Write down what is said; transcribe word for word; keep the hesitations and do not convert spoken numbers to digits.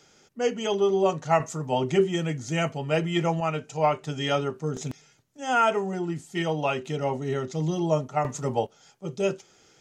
maybe a little uncomfortable. I'll give you an example. Maybe you don't want to talk to the other person. Yeah, I don't really feel like it over here. It's a little uncomfortable. But that's